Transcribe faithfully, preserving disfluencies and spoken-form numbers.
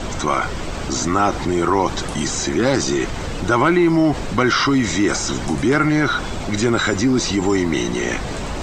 Знатный род и связи давали ему большой вес в губерниях, где находилось его имение.